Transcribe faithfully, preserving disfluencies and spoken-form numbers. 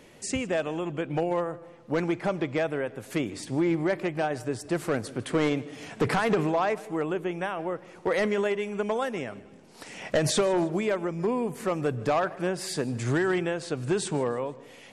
See that a little bit more when we come together at the feast. We recognize this difference between the kind of life we're living now. We're, we're emulating the millennium. And so we are removed from the darkness and dreariness of this world